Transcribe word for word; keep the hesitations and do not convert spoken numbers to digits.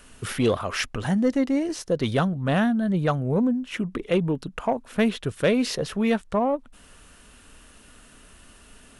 You feel how splendid it is that a young man and a young woman should be able to talk face to face as we have talked.